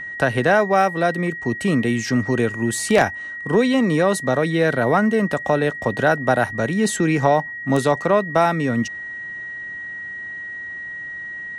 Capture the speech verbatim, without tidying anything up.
متحده و ولادیمیر پوتین رئیس جمهور روسیه روی نیاز برای روند انتقال قدرت به رهبری سوری ها مذاکرات به میانجی